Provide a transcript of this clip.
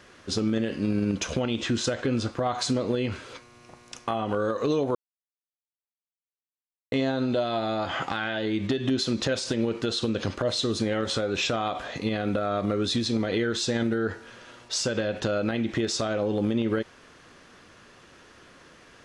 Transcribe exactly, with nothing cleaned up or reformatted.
It's a minute and twenty-two seconds approximately, um, or a little over. And uh, I did do some testing with this when the compressor was on the other side of the shop, and um, I was using my air sander set at uh, ninety P S I on a little mini rig.